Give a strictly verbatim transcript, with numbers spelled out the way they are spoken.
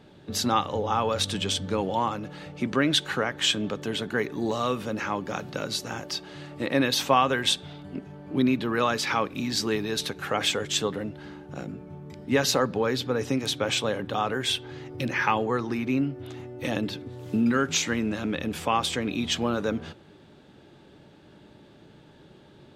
It's not allow us to just go on. He brings correction, but there's a great love in how God does that. And as fathers, we need to realize how easily it is to crush our children. Um, yes, our boys, but I think especially our daughters, in how we're leading and nurturing them and fostering each one of them.